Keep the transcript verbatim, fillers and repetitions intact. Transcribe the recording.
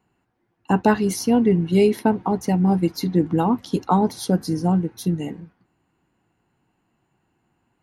Apparition d'une vieille femme entièrement vêtue de blanc qui entre soi-disant le tunnel.